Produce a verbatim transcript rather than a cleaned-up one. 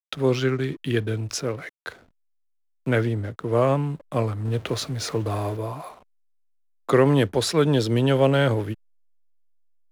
tvořili jeden celek. Nevím, jak vám, ale mně to smysl dává. Kromě posledně zmiňovaného